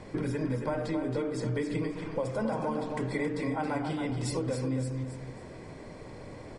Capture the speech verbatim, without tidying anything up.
representing the party without disobeying was tantamount to creating anarchy and disorderness.